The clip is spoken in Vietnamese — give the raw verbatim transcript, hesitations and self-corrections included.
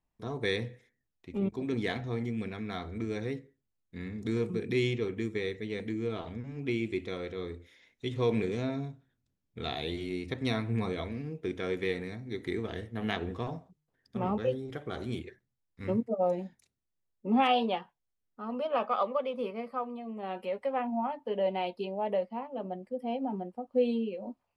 báo về thì Ừ. cũng cũng đơn giản thôi, nhưng mà năm nào cũng đưa hết. Ừ, đưa về- đi rồi đưa về, bây giờ đưa ổng đi về trời rồi, cái hôm nữa lại thắp nhang mời ổng từ trời về nữa, kiểu kiểu vậy, năm nào cũng có. Nó Mà là một không biết, cái rất là ý nghĩa. Ừ. đúng rồi, cũng hay nhỉ. Không biết là có ổng có đi thiệt hay không, nhưng mà kiểu cái văn hóa từ đời này truyền qua đời khác là mình cứ thế mà mình phát huy kiểu